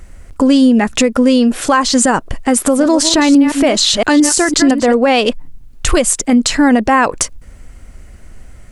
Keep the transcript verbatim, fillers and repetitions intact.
Gleam after gleam flashes up as the little shining fish, uncertain of their way, twist and turn about.